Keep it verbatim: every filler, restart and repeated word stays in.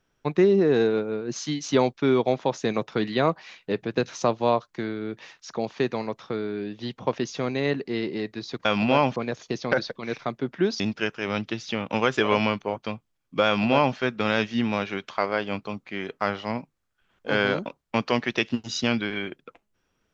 demander euh, si, si on peut renforcer notre lien et peut-être savoir que ce qu'on fait dans notre vie professionnelle et, et de se Ben, moi, en connaître, question de se connaître un peu c'est plus. une très très bonne question. En vrai, c'est Ouais, vraiment important. Ben, moi, ouais. en fait, dans la vie, moi, je travaille en tant qu'agent, euh, Mhm. en en tant que technicien de,